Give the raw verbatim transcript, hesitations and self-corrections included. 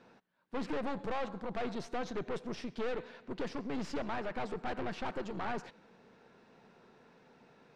Foi que levou o pródigo para um país distante, depois para o chiqueiro, porque achou que merecia mais, a casa do pai estava chata demais.